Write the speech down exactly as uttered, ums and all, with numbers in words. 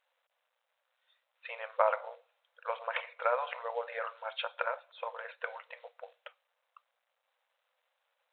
Sin embargo, los magistrados luego dieron marcha atrás sobre este último punto.